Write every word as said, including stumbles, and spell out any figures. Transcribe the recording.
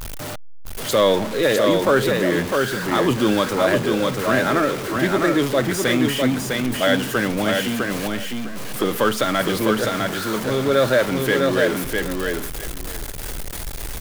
So yeah, so, you persevere. Yeah, persevere. I was doing one till I, I was doing one till I had. I don't know. People think this was like the same sheet. Like the same sheet. Like I just printed one sheet. Printed one sheet for the first time. I just first time. I just looked. What else happened in February? What else happened in February?